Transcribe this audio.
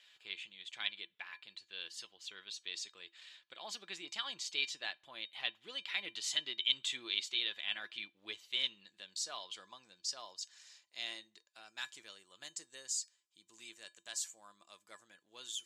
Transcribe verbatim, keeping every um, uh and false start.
He was trying to get back into the civil service, basically, but also because the Italian states at that point had really kind of descended into a state of anarchy within themselves or among themselves, and uh, Machiavelli lamented this. He believed that the best form of government was